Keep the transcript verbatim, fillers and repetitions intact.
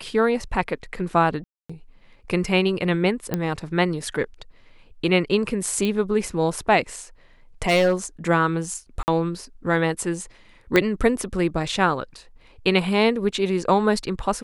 curious packet confided to me, containing an immense amount of manuscript, in an inconceivably small space, tales, dramas, poems, romances, written principally by Charlotte, in a hand which it is almost impossible